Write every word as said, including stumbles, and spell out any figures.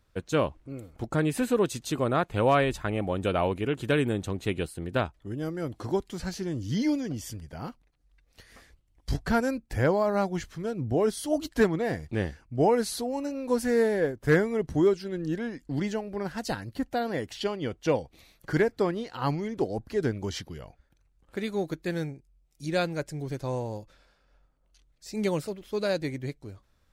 였죠. 음. 북한이 스스로 지치거나 대화의 장에 먼저 나오기를 기다리는 정책이었습니다. 왜냐하면 그것도 사실은 이유는 있습니다. 북한은 대화를 하고 싶으면 뭘 쏘기 때문에 네. 뭘 쏘는 것에 대응을 보여주는 일을 우리 정부는 하지 않겠다는 액션이었죠. 그랬더니 아무 일도 없게 된 것이고요. 그리고 그때는 이란 같은 곳에 더 신경을 쏟, 쏟아야 되기도 했고요.